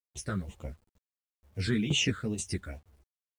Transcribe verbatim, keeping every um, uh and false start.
Обстановка. Жилище холостяка.